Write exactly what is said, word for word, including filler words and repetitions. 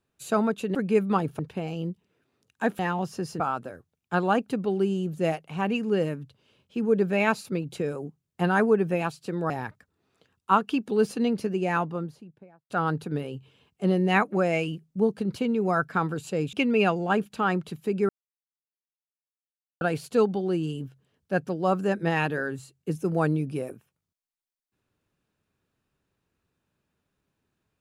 so much and forgive my pain. I analysis father. I like to believe that had he lived, he would have asked me to, and I would have asked him back. I'll keep listening to the albums he passed on to me, and in that way, we'll continue our conversation. It's given me a lifetime to figure out, but I still believe that the love that matters is the one you give.